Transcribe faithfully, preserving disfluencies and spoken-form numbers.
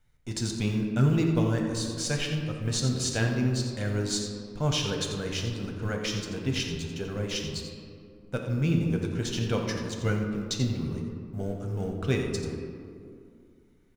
It has been only by a succession of misunderstandings, errors, partial explanations, and the corrections and additions of generations that the meaning of the Christian doctrine has grown continually more and more clear to them.